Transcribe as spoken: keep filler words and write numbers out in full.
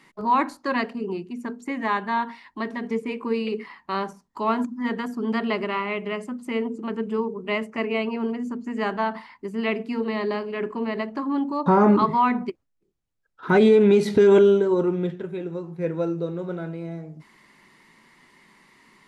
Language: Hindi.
अवार्ड्स तो रखेंगे कि सबसे ज्यादा, मतलब जैसे कोई अ, कौन सबसे ज्यादा सुंदर लग रहा है, ड्रेसअप सेंस, मतलब जो ड्रेस करके आएंगे उनमें से सबसे ज्यादा, जैसे लड़कियों में अलग लड़कों में अलग, तो हम उनको हाँ अवार्ड दे। हाँ, ये मिस फेयरवेल और मिस्टर फेयरवेल फेयरवेल दोनों बनाने हैं।